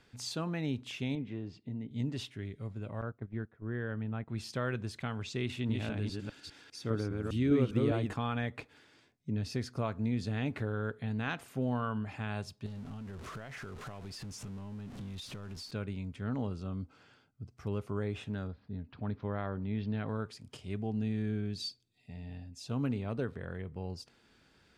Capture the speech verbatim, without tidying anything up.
So many changes in the industry over the arc of your career. I mean, like we started this conversation, you yeah, had this sort of a view of the iconic, you know, six o'clock news anchor, and that form has been under pressure probably since the moment you started studying journalism, with the proliferation of, you know, twenty-four hour news networks and cable news and so many other variables.